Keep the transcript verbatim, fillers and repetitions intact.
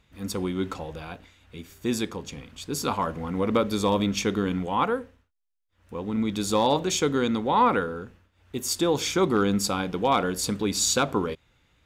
And so we would call that a physical change. This is a hard one. What about dissolving sugar in water? Well, when we dissolve the sugar in the water, it's still sugar inside the water. It's simply separated.